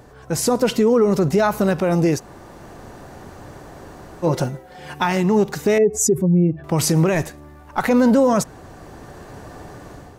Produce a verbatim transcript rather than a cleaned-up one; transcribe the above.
Dhe sot është i ulur në të djathtë e Perëndisë. Botën. Ai nuk do të kthehet si fëmijë, por si mbret. A ke menduar